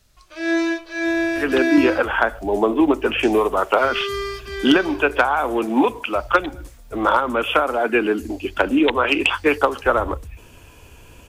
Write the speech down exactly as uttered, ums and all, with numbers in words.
الإنقلابية الحاكمة ومنظومة ألفين وأربعة عشر لم تتعاون مطلقا مع مسار العدالة الانتقالية ومع هيئة الحقيقة والكرامة.